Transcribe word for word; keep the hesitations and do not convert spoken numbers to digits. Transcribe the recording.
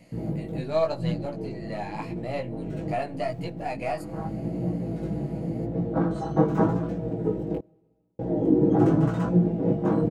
الإدارة زي إدارة الأحمال والكلام ده تبقى جهاز